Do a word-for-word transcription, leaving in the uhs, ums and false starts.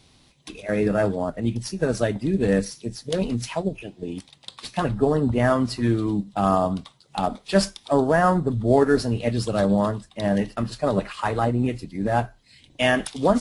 the area that I want. And you can see that as I do this, it's very intelligently just kind of going down to um, uh, just around the borders and the edges that I want, and it, I'm just kind of like highlighting it to do that. And once